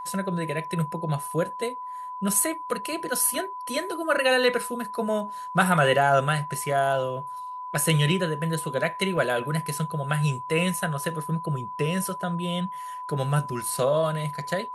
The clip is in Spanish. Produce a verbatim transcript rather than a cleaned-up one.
persona como de carácter un poco más fuerte. No sé por qué, pero sí entiendo cómo regalarle perfumes como más amaderados, más especiados. A señoritas depende de su carácter, igual, algunas que son como más intensas, no sé, perfumes como intensos también, como más dulzones, ¿cachai?